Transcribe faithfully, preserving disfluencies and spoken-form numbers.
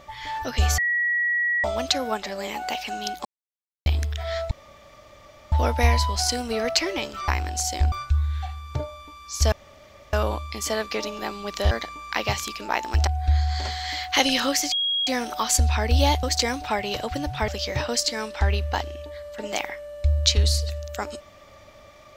Okay, so a winter wonderland that can mean anything. Polar bears will soon be returning diamonds soon. So, so instead of getting them with a, I guess you can buy them with diamonds. Have you hosted your own awesome party yet? Host your own party. Open the party, click your host your own party button. From there, choose from